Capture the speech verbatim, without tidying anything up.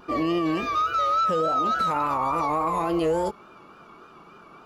hưởng thọ như